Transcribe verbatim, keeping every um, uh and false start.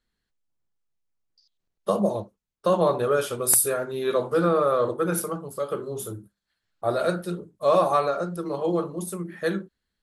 طبعا طبعا يا باشا، بس يعني ربنا ربنا يسامحهم في اخر موسم. على قد اه على قد ما هو الموسم حلو،